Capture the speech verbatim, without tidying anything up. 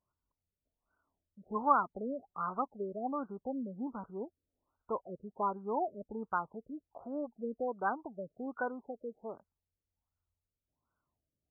જો આપણે આવકવેરાનું રિટર્ન નહીં ભરીએ તો અધિકારીઓ આપણી પાસેથી ખૂબ મોટો દંડ વસૂલ કરી શકે છે.